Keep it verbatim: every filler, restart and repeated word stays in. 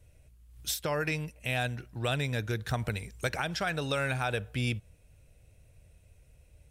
starting and running a good company. Like I'm trying to learn how to be